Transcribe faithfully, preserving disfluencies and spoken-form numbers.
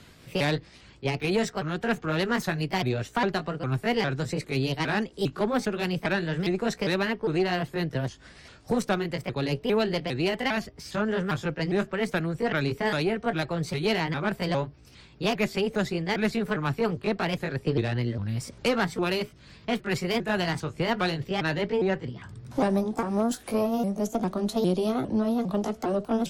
y aquellos con otros problemas sanitarios. Falta por conocer las dosis que llegarán y cómo se organizarán los médicos que deban acudir a los centros. Justamente este colectivo, el de pediatras, son los más sorprendidos por este anuncio realizado ayer por la consellera Ana Barceló, ya que se hizo sin darles información que parece recibirán el lunes. Eva Suárez es presidenta de la Sociedad Valenciana de Pediatría. Lamentamos que desde la Consellería no hayan contactado con los